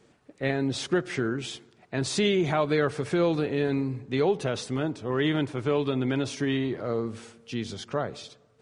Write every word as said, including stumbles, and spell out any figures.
and Scriptures and see how they are fulfilled in the Old Testament or even fulfilled in the ministry of Jesus Christ.